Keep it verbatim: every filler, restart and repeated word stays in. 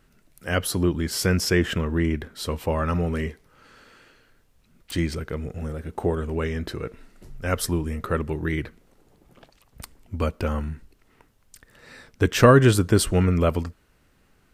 Absolutely sensational read so far, and I'm only, geez, like I'm only like a quarter of the way into it. Absolutely incredible read. But um, the charges that this woman leveled